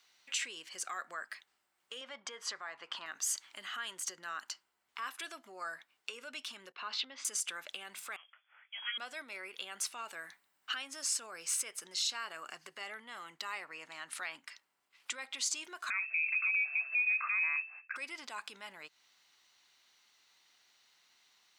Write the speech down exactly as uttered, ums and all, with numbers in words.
retrieve his artwork. Ava did survive the camps, and Heinz did not. After the war, Ava became the posthumous sister of Anne Frank. Her mother married Anne's father. Heinz's story sits in the shadow of the better-known Diary of Anne Frank. Director Steve McCarthy created a documentary